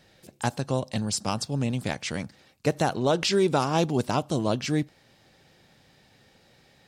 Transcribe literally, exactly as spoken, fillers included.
Ethical and responsible manufacturing. Get that luxury vibe without the luxury.